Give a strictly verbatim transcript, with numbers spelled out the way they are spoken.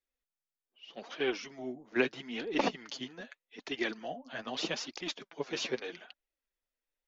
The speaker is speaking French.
Son frère jumeau Vladimir Efimkin est également un ancien cycliste professionnel.